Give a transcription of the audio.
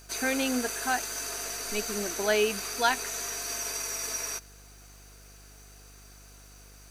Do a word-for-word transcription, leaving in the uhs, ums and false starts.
turning the cut, making the blade flex.